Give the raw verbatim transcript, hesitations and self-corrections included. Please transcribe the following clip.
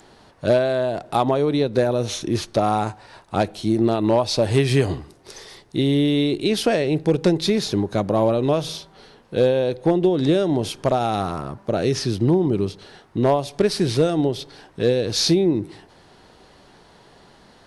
é, a maioria delas está aqui na nossa região. E isso é importantíssimo, Cabral. Nós, é, quando olhamos para para esses números, nós precisamos, é, sim,